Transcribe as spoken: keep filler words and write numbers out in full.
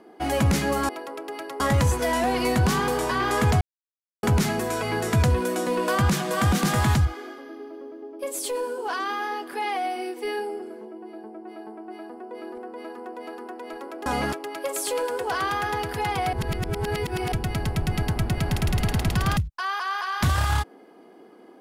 It's true, I crave you. It's true, I crave you.